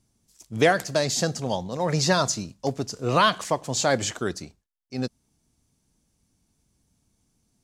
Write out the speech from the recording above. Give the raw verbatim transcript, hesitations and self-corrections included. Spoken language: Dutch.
werkt bij SentinelOne, een organisatie op het raakvlak van cybersecurity. In het